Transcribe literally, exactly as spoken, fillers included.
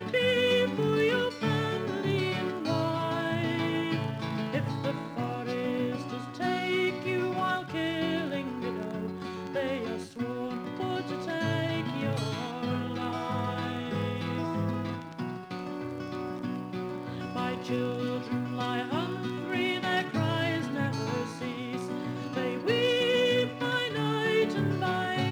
Children lie hungry, their cries never cease. They weep by night and by